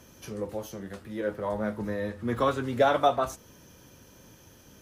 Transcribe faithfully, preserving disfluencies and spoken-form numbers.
ce lo posso capire, però a me come, come cosa mi garba abbastanza.